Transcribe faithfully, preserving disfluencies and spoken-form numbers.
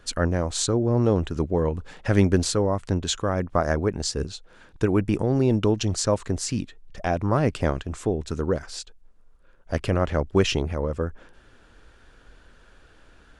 are now so well known to the world, having been so often described by eyewitnesses, that it would be only indulging self-conceit to add my account in full to the rest. I cannot help wishing, however,